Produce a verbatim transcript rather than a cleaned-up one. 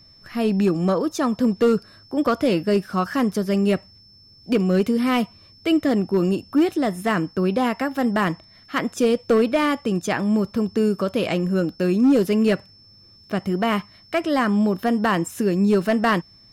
hay biểu mẫu trong thông tư cũng có thể gây khó khăn cho doanh nghiệp. Điểm mới thứ hai, tinh thần của nghị quyết là giảm tối đa các văn bản, hạn chế tối đa tình trạng một thông tư có thể ảnh hưởng tới nhiều doanh nghiệp. Và thứ ba, cách làm một văn bản sửa nhiều văn bản